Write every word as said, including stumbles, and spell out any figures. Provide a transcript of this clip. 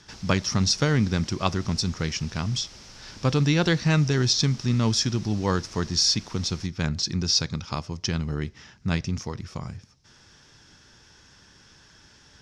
by transferring them to other concentration camps, but on the other hand there is simply no suitable word for this sequence of events in the second half of January nineteen forty-five.